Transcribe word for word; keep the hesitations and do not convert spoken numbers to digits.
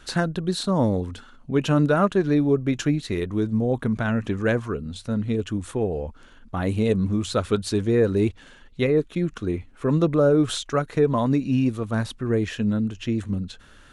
had to be solved, which undoubtedly would be treated with more comparative reverence than heretofore by him who suffered severely, yea acutely, from the blow struck him on the eve of aspiration and achievement.